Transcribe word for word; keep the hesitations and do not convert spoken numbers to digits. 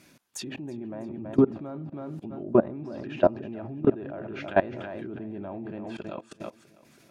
Zwischen den Gemeinden Turtmann und Oberems bestand ein jahrhundertealter Streit über den genauen Grenzverlauf.